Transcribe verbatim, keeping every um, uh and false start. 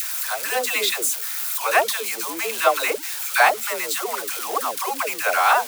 Congratulations. Collateral எதுவுமே இல்லாமலே bank manager உனக்கு லோன் அப்ரூவ் பண்ணிட்டாரா?